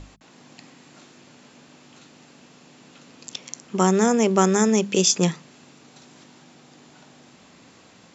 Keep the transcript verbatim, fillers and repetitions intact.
бананы бананы песня